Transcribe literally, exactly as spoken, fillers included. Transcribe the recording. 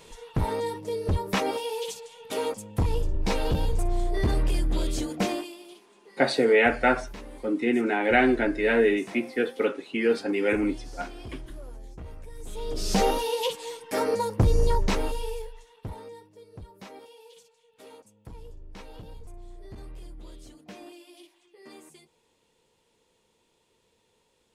All up in your face, can't pay rent. Look at what you did. Calle Beatas contiene una gran cantidad de edificios protegidos a nivel municipal.